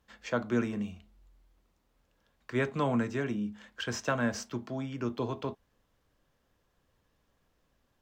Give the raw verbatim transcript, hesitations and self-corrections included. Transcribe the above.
však byl jiný. Květnou nedělí křesťané vstupují do tohoto